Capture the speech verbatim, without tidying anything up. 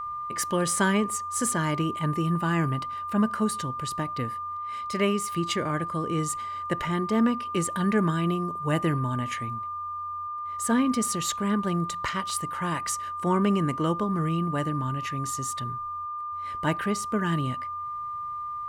Explore science, society, and the environment from a coastal perspective. Today's feature article is "The Pandemic is Undermining Weather Monitoring." Scientists are scrambling to patch the cracks forming in the global marine weather monitoring system. By Chris Baraniuk.